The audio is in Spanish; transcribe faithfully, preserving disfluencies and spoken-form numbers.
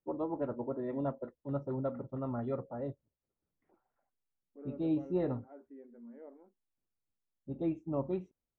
por todo porque tampoco tenían una, per- una segunda persona mayor para eso. ¿Y Bueno, qué tocó al, hicieron? al siguiente mayor, ¿no? ¿Y qué, hi- no, qué hicieron?